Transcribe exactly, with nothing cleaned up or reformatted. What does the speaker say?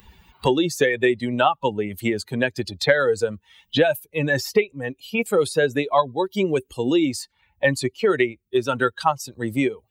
Police say they do not believe he is connected to terrorism. Jeff, in a statement, Heathrow says they are working with police and security is under constant review.